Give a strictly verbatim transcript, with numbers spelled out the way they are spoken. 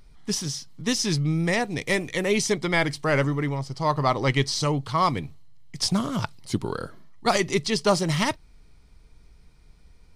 This is this is maddening. And an asymptomatic spread, everybody wants to talk about it like it's so common. It's not. Super rare. Right. It just doesn't happen.